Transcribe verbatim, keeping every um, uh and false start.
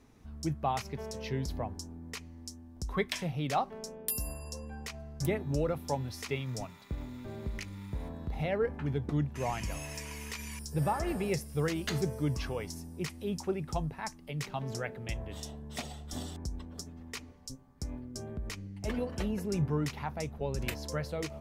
with baskets to choose from. Quick to heat up. Get water from the steam wand. Pair it with a good grinder. The Vario V S three is a good choice. It's equally compact and comes recommended. And you'll easily brew cafe quality espresso